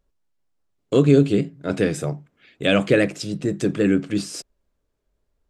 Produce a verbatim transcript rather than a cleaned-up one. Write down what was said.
Ok, ok, intéressant. Et alors, quelle activité te plaît le plus?